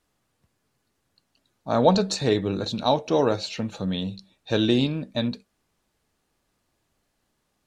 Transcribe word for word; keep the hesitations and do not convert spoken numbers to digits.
I want a table at an outdoor restaurant for me, Helene and